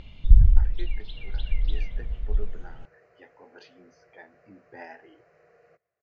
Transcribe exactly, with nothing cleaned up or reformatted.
Architektura je zde podobná jako v Římském impériu.